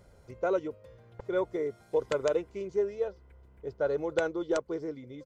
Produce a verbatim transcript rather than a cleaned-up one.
Yo creo que por tardar en quince días estaremos dando ya pues el inicio